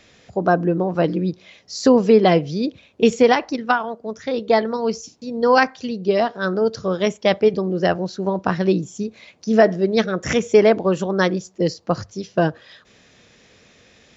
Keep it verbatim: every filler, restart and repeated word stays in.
probablement va lui sauver la vie. Et c'est là qu'il va rencontrer également aussi Noah Kliger, un autre rescapé dont nous avons souvent parlé ici, qui va devenir un très célèbre journaliste sportif